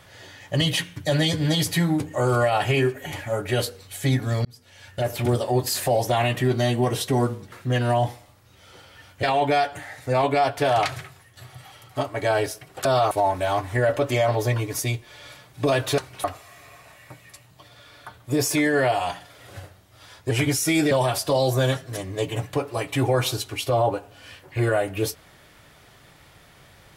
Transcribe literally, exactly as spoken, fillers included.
And each and, they, and these two are uh, hay are just feed rooms. That's where the oats falls down into, and they would have stored mineral. They all got they all got. Uh, oh, my guy's uh, falling down. Here, I put the animals in. You can see, but uh, this here, uh, as you can see, they all have stalls in it, and they can put like two horses per stall. But here, I just